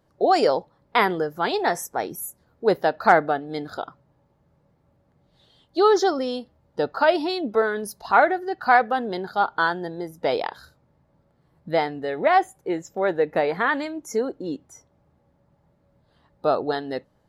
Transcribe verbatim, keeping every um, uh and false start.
oil, and Levina spice with a Karban Mincha. Usually, the Kohen burns part of the Karban Mincha on the Mizbeach. Then the rest is for the Kohanim to eat. But when the